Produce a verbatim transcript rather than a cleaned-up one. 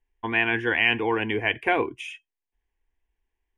manager and or a new head coach.